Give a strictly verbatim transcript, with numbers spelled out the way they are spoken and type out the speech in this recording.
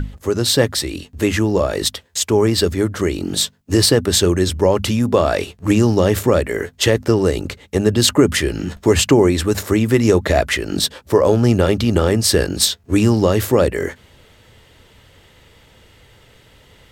For the sexy, visualized stories of your dreams, this episode is brought to you by Real Life Writer. Check the link in the description for stories with free video captions for only ninety-nine cents. Real Life Writer.